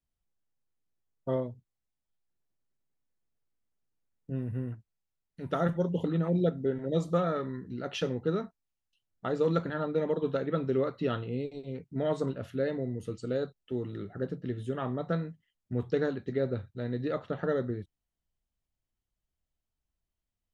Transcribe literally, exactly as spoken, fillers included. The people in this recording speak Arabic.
اه. مهم. انت عارف برضو، خليني اقول لك بالمناسبه الاكشن وكده، عايز اقول لك ان احنا عندنا برضو تقريبا دلوقتي يعني ايه معظم الافلام والمسلسلات والحاجات التلفزيون عامه متجهه الاتجاه ده، لان دي اكتر حاجه بقت